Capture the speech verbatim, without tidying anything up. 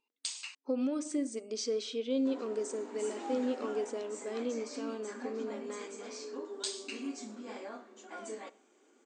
Humusi zidisha ishirini ongeza thelathini ongeza arobaini ni sawa na kumi na nane.